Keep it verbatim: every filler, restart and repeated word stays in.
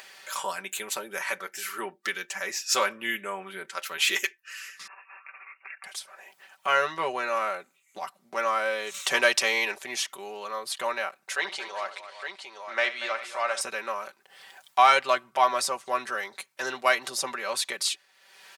Heineken or something that had like this real bitter taste. So I knew no one was going to touch my shit. That's funny. I remember when I like when I turned eighteen and finished school and I was going out drinking, like drinking, like maybe like Friday, Saturday night. I'd like buy myself one drink and then wait until somebody else gets